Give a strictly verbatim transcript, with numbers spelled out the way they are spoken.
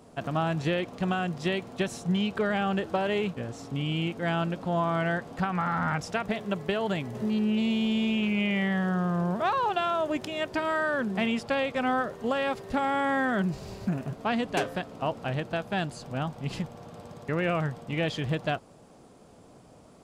Come on, Jake. Come on, Jake. Just sneak around it, buddy. Just sneak around the corner. Come on. Stop hitting the building. Oh, no. We can't turn. And he's taking our left turn. If I hit that fence. Oh, I hit that fence. Well, here we are. You guys should hit that.